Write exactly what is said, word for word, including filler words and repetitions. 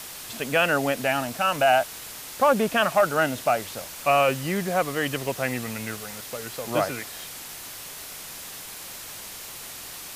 A gunner went down in combat, probably be kind of hard to run this by yourself. Uh, you'd have a very difficult time even maneuvering this by yourself. Right. This is